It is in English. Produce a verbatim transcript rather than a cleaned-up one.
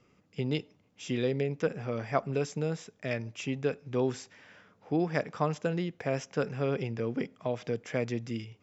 in it she lamented her helplessness and chided those who had constantly pestered her in the wake of the tragedy